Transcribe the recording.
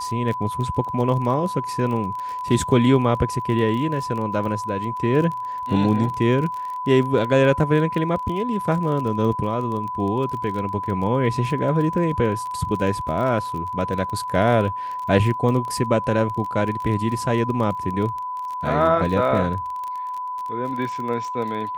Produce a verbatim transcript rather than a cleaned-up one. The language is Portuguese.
assim, né? Como se fosse um Pokémon normal, só que você não... Você escolhia o mapa que você queria ir, né? Você não andava na cidade inteira, no uhum. mundo inteiro. E aí a galera tava ali naquele mapinha ali, farmando, andando pro lado, andando pro outro, pegando Pokémon. E aí você chegava ali também pra disputar espaço, batalhar com os caras. Aí quando você batalhava com o cara, ele perdia, ele saía do mapa, entendeu? Aí ah, valia tá. a pena. Eu lembro desse lance também.